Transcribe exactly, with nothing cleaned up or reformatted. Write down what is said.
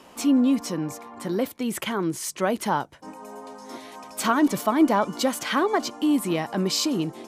eighteen newtons to lift these cans straight up. Time to find out just how much easier a machine